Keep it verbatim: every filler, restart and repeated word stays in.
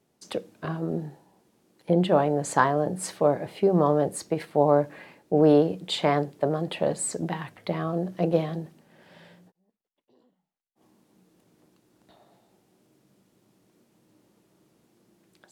Um, enjoying the silence for a few moments before we chant the mantras back down again.